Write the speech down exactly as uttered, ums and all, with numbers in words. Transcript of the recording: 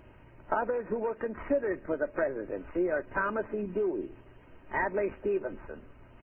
Others who were considered for the presidency are Thomas E. Dewey, Adlai Stevenson,